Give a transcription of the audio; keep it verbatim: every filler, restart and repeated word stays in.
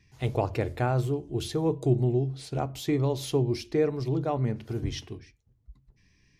Em qualquer caso, o seu acúmulo será possível sob os termos legalmente previstos.